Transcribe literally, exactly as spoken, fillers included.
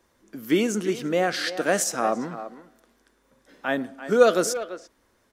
wesentlich mehr Stress haben, ein höheres